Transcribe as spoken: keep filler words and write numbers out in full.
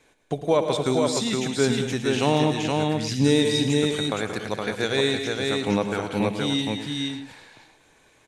Pourquoi? Parce que aussi, tu peux inviter des gens, des gens, cuisiner, cuisiner, préparer tes plats préférés, faire ton apéro tranquille.